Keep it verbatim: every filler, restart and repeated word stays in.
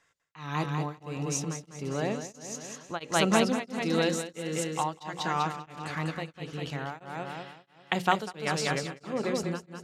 add more things to my to-do list. Like, sometimes when my to-do list is all checked off, kind of like taken care of. I felt this way yesterday. I was like, oh, there's nothing